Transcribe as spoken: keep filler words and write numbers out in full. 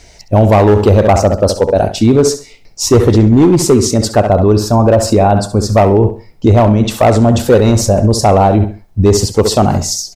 É um valor que é repassado para as cooperativas. Cerca de mil e seiscentos catadores são agraciados com esse valor, que realmente faz uma diferença no salário desses profissionais.